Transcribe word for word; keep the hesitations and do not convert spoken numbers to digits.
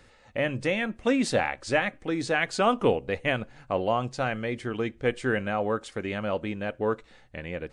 And Dan Plesac, Zach Plesac's uncle. Dan, a longtime Major League pitcher and now works for the M L B Network, and he had a